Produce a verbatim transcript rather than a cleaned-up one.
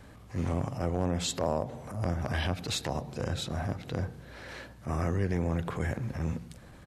You know, I want to stop. I, I have to stop this. I have to. Uh, I really want to quit. And